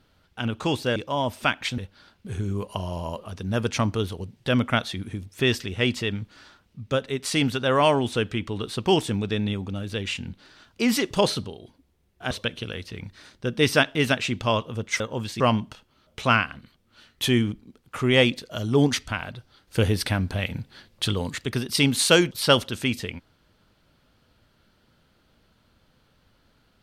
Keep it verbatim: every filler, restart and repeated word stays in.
And of course, there are factions who are either never-Trumpers or Democrats who, who fiercely hate him. But it seems that there are also people that support him within the organisation. Is it possible, as speculating, that this is actually part of a obviously Trump plan to create a launch pad for his campaign to launch? Because it seems so self-defeating.